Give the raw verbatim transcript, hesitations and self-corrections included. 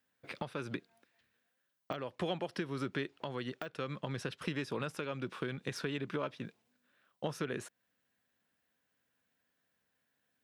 en phase B. Alors, pour remporter vos E P, envoyez Atom en message privé sur l'Instagram de Prune et soyez les plus rapides. On se laisse.